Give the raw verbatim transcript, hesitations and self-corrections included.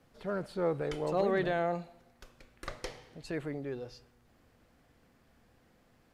Turn it so they will. It's all the way down. Let's see if we can do this.